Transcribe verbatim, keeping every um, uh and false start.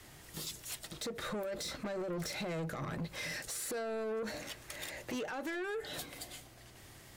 to put my little tag on. So the other